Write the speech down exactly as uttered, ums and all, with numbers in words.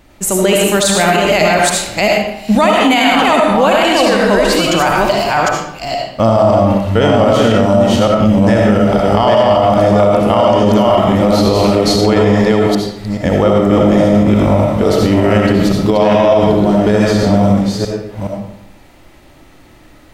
It's a late first round pick. Right now, what is your hopes for draft pick? Um, very much, you know, you never, all these documents, waiting there and whether we man, you know, just be ready to go out, do my best, you know, and